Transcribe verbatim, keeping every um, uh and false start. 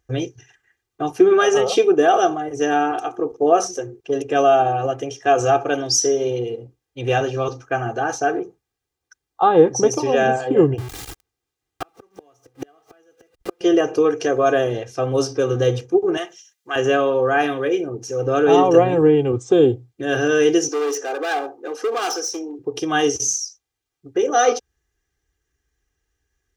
É um filme mais Aham. antigo dela, mas é a, a proposta, aquele que ela, ela tem que casar para não ser enviada de volta pro Canadá, sabe? Ah, é? Não Como é sei que é se o tu nome desse já, já filme? viu. A proposta, que ela faz até com aquele ator que agora é famoso pelo Deadpool, né? Mas é o Ryan Reynolds, eu adoro Ah, ele o Ryan também. Reynolds, sei. Aham, eles dois, cara. Bah, é um filmaço, assim, um pouquinho mais... bem light,